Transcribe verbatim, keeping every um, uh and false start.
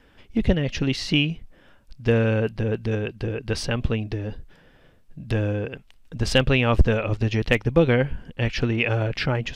you can actually see the the the the, the sampling the the the sampling of the of the JTAG debugger actually uh, trying to